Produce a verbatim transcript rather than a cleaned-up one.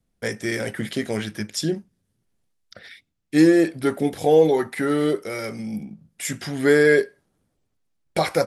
m'a été inculqué quand j'étais petit, et de comprendre que euh, tu pouvais, par ta